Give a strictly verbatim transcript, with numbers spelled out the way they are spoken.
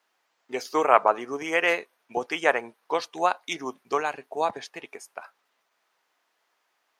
Gezurra badirudi ere, botilaren kostua hiru dolarrekoa besterik ez da.